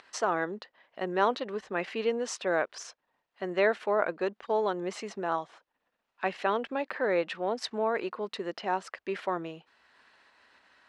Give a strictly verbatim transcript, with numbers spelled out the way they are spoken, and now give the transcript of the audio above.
armed, and mounted with my feet in the stirrups, and therefore a good pull on Missy's mouth, I found my courage once more equal to the task before me.